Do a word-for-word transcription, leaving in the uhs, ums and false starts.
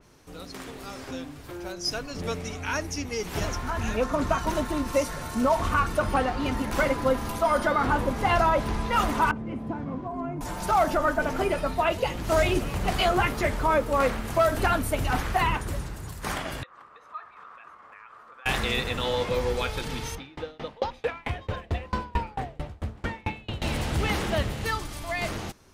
Does pull out the Transcendence, but the anti-mid gets... And here comes back on the Doomfist. Not half to play that E M P critically. Stardrummer has the Deadeye. No half this time around. Stardrummer gonna clean up the fight. Get three. Get the electric cowboy. We're dancing effect. This might be the best map for that in, in all of Overwatch as we see the, the whole shot. With the silk thread.